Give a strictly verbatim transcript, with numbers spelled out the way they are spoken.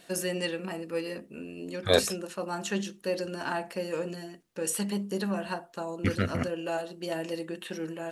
Özenirim hani böyle m, yurt Evet. dışında falan çocuklarını arkaya öne böyle sepetleri var, hatta onların alırlar bir yerlere götürürler.